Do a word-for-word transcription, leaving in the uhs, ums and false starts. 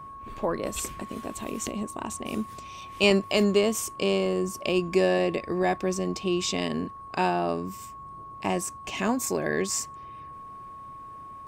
Porges, I think that's how you say his last name. And and this is a good representation of, as counselors,